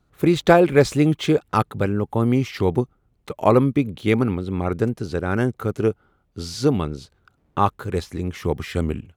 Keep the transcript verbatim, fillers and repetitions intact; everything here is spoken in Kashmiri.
فری سٹائل ریسلنگ چھِ اکھ بین الاقوٲمی شُعبہٕ تہٕ اولمپک گیمَن منٛز مردن تہٕ زنانَن خٲطرٕ زٕ منٛز اکھ ریسلنگ شُعبہٕ شٲمِل۔